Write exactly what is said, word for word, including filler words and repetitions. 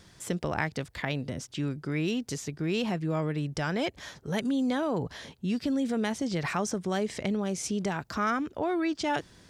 simple act of kindness. Do you agree? Disagree? Have you already done it? Let me know. You can leave a message at house of life N Y C dot com or reach out